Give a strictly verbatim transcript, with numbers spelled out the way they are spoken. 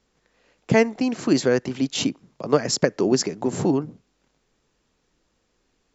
canteen food is relatively cheap but don't expect to always get good food